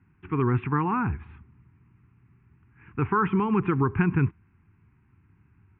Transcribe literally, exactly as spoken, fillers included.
for the rest of our lives. The first moments of repentance